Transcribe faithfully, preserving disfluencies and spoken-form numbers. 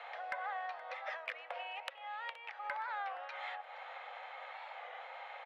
हमें भी प्यार हुआ।